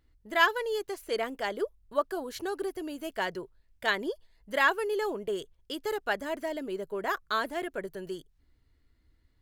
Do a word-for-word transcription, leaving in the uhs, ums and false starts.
ద్రావణీయత స్థిరాంకాలు ఒక్క ఉష్ణోగ్రత మీదే కాదు, కానీ ద్రావణిలో ఉండే ఇతర పదార్థాల మీద కూడా ఆధారపడుతుంది.